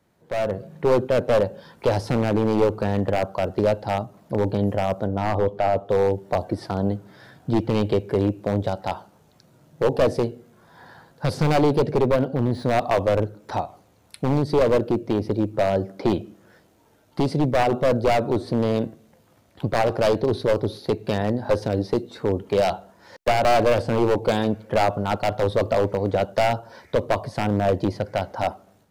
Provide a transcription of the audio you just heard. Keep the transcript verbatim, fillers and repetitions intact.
पर टोयोटा पर कि हसन अली ने जो कैन ड्रॉप कर दिया था, वो कैन ड्रॉप ना होता तो पाकिस्तान जीतने के करीब पहुंच जाता। वो कैसे? हसन अली के तकरीबन उन्नीसवां ओवर था, उन्नीसवें ओवर की तीसरी बॉल थी। तीसरी बॉल पर जब उसने बॉल कराई तो उस वक्त उससे कैन हसन अली से छूट गया। अगर हसन अली वो कैन ड्रॉप ना करता, उस वक्त आउट हो जाता तो पाकिस्तान मैच जीत सकता था।